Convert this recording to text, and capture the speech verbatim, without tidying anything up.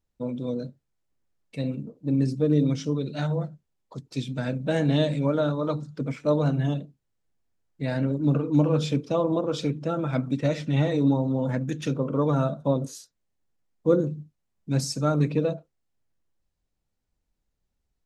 الموضوع ده. كان بالنسبة لي المشروب القهوة كنتش بحبها نهائي، ولا ولا كنت بشربها نهائي. يعني مر- مرة شربتها والمرة شربتها ما حبيتهاش نهائي، وما ما حبيتش أجربها خالص. كل بس بعد كده